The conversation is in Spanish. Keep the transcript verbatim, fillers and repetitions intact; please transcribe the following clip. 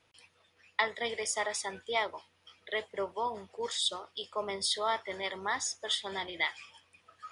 Al regresar a Santiago, reprobó un curso y comenzó a tener más personalidad.